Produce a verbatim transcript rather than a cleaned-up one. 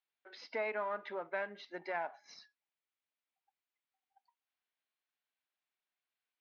stayed on to avenge the deaths.